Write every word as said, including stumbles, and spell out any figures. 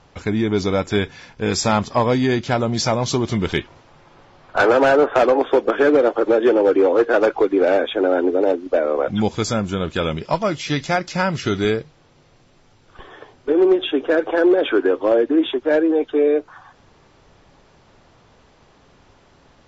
داخلی وزارت سمت. آقای کلامی سلام، صبحتون بخیر. الان من سلام و صبح بخیر دارم خدمت جناب عالی آقای توکلی و شنوندگان عزیز برنامه. مخلصم جناب کلامی. آقا شکر کم شده؟ ببینید شکر کم نشده. قاعده شکر اینه که